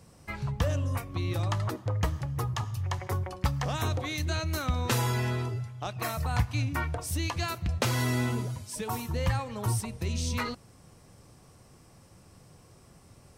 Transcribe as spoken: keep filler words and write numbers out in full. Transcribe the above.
Pelo pior, a vida não acaba aqui. Siga seu ideal, não se deixe